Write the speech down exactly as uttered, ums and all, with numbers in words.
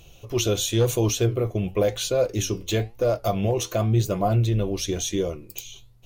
La possessió fou sempre complexa i subjecta a molts canvis de mans i negociacions.